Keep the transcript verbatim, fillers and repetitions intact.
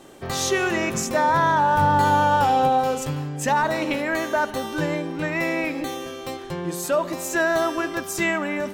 Shooting stars, tired of hearing about the bling bling. You're so concerned with material